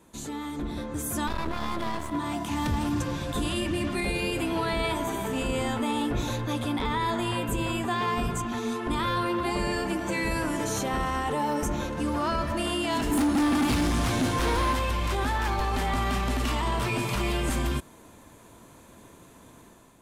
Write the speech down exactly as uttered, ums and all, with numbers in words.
The someone of my kind, keep me breathing with a feeling like an L E D light. Now I'm moving through the shadows. You woke me up tonight. I know that everything's